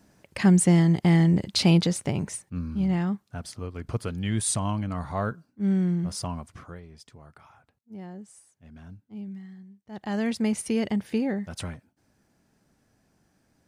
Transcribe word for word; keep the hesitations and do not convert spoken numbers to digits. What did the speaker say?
comes in and changes things, mm. you know? Absolutely. Puts a new song in our heart, mm. a song of praise to our God. Yes. Amen. Amen. That others may see it and fear. That's right.